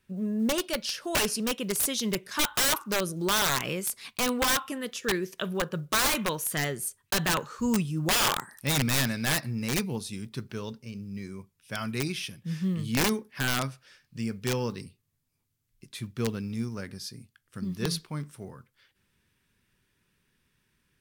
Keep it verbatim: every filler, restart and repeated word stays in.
make a choice, you make a decision to cut off those lies and walk in the truth of what the Bible says about who you are. Amen. And that enables you to build a new foundation. Mm-hmm. You have the ability to build a new legacy from mm-hmm. this point forward.